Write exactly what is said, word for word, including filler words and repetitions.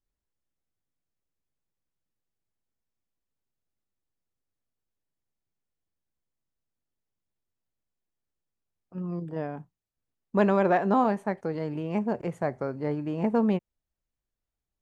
Mm, ya. Bueno, ¿verdad? No, exacto, Yailin es, do- exacto, Yailin es